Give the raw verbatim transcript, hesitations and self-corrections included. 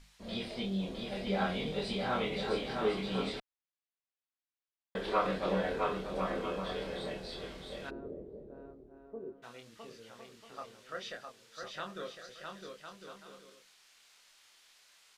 Gifting, gifting, così come i suoi figli. Pressure, pressure,